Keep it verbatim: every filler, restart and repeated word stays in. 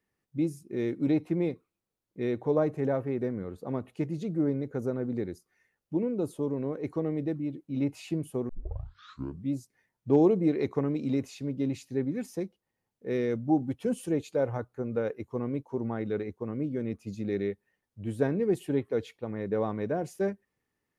Biz e, üretimi e, kolay telafi edemiyoruz ama tüketici güvenini kazanabiliriz. Bunun da sorunu ekonomide bir iletişim sorunu. Biz doğru bir ekonomi iletişimi geliştirebilirsek e, bu bütün süreçler hakkında ekonomi kurmayları, ekonomi yöneticileri düzenli ve sürekli açıklamaya devam ederse